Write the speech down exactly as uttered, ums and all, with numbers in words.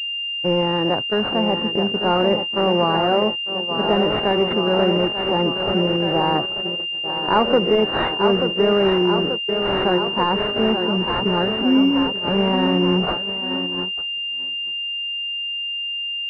And at first I had to think about it for a while, but then it started to really make sense to me that Alpha Bitch was really sarcastic and snarky, and